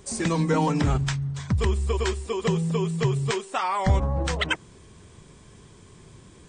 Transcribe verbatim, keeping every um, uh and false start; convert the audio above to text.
C'est number one now. So so so so so so so so sound.